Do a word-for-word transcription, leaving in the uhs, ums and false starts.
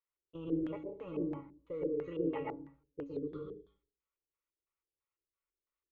En esta escena se despliega Jesús